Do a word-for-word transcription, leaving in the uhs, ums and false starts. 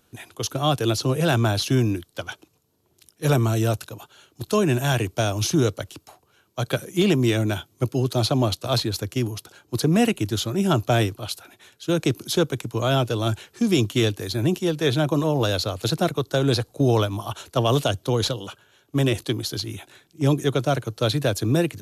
koska ajatellaan, että se on elämää synnyttävä, elämää jatkava. Mutta toinen ääripää on syöpäkipu. Vaikka ilmiönä me puhutaan samasta asiasta kivusta, mutta se merkitys on ihan päinvastainen. Syöpäkipu ajatellaan hyvin kielteisenä, niin kielteisenä kuin olla ja saattaa. Se tarkoittaa yleensä kuolemaa tavalla tai toisella, menehtymistä siihen, joka tarkoittaa sitä, että se merkitys